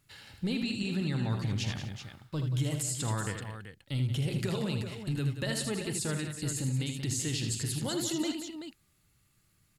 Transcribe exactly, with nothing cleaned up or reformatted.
maybe even your marketing channel. But get started and get going. And the best way to get started is to make decisions. Because once you make